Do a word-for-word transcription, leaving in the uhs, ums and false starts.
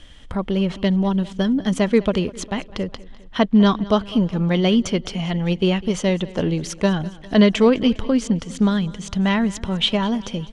probably have been one of them, as everybody expected, had not Buckingham related to Henry the episode of the loose gun, and adroitly poisoned his mind as to Mary's partiality.